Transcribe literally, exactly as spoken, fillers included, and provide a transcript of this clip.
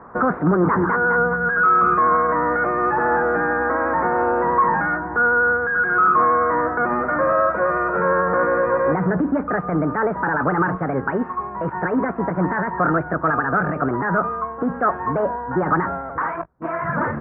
Cosmondanta. Las noticias trascendentales para la buena marcha del país, extraídas y presentadas por nuestro colaborador recomendado, Tito B. Diagonal.